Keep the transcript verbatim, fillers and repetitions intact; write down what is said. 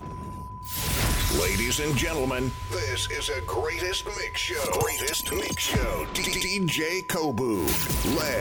Ladies and gentlemen, this is a greatest mix show. Greatest mix show. D J Kobu. Let